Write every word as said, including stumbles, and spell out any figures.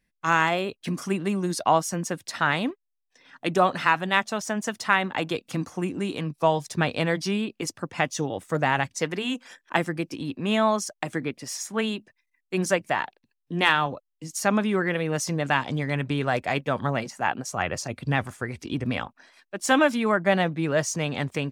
I completely lose all sense of time. I don't have a natural sense of time. I get completely engulfed. My energy is perpetual for that activity. I forget to eat meals. I forget to sleep, things like that. Now, some of you are going to be listening to that and you're going to be like, I don't relate to that in the slightest. I could never forget to eat a meal. But some of you are going to be listening and think,